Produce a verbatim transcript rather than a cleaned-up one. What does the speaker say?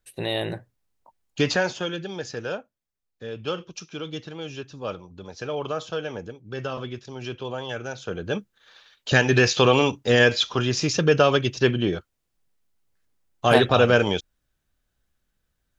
üstüne yani. Geçen söyledim mesela. E, dört buçuk euro getirme ücreti vardı mesela. Oradan söylemedim. Bedava getirme ücreti olan yerden söyledim. Kendi restoranın eğer kuryesi ise bedava getirebiliyor. He, Ayrı para vermiyor.